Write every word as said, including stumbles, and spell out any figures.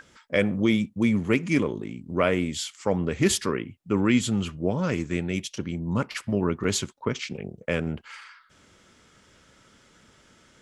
And we, we regularly raise from the history the reasons why there needs to be much more aggressive questioning and